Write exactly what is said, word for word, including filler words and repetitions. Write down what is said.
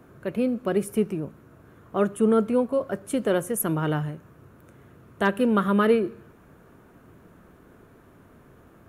कठिन परिस्थितियों और चुनौतियों को अच्छी तरह से संभाला है ताकि महामारी